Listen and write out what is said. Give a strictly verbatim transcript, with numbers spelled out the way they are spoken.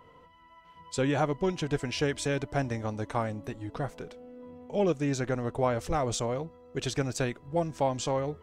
So you have a bunch of different shapes here depending on the kind that you crafted. All of these are going to require flower soil, which is going to take one farm soil,